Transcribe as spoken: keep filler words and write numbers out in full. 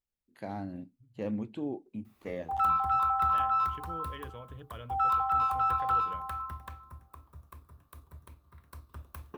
Cara, que é muito interno. É, é tipo eles ontem reparando que eu tô começando a ter cabelo branco.